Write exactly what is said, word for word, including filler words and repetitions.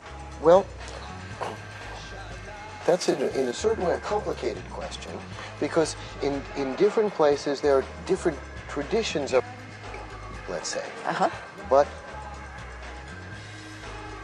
Well, that's in a, in a certain way a complicated question, because in, in different places there are different traditions of, let's say. Uh-huh. But